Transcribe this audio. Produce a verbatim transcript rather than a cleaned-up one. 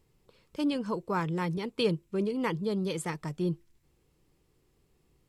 Thế nhưng hậu quả là nhãn tiền với những nạn nhân nhẹ dạ cả tin.